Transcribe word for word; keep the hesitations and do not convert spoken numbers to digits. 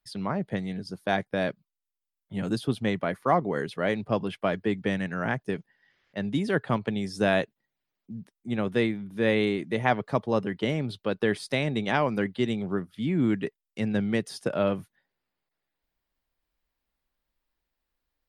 in my opinion, is the fact that, you know, this was made by Frogwares, right, and published by Big Ben Interactive, and these are companies that, you know, they they they have a couple other games, but they're standing out and they're getting reviewed in the midst of